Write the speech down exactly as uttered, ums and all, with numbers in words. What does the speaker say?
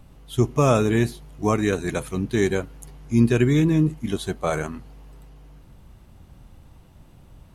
Sus padres, guardias de la frontera, intervienen y los separan.